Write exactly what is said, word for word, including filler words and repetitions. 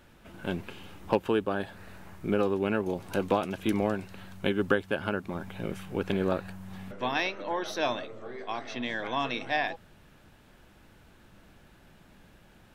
And hopefully by middle of the winter we'll have bought in a few more and maybe break that hundred mark with, with any luck. Buying or selling? Auctioneer Lonnie Hatt.